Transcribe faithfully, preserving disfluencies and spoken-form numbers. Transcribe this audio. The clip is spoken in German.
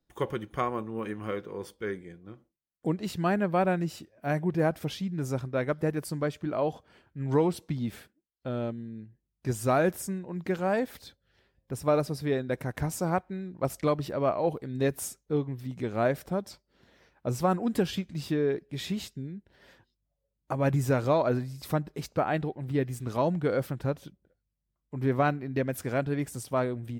Coppa di Parma nur eben halt aus Belgien, ne? Und ich meine, war da nicht, ah gut, der hat verschiedene Sachen da gehabt. Der hat ja zum Beispiel auch ein Roastbeef ähm, gesalzen und gereift. Das war das, was wir in der Karkasse hatten, was, glaube ich, aber auch im Netz irgendwie gereift hat. Also es waren unterschiedliche Geschichten, aber dieser Raum, also ich fand echt beeindruckend, wie er diesen Raum geöffnet hat. Und wir waren in der Metzgerei unterwegs, das war irgendwie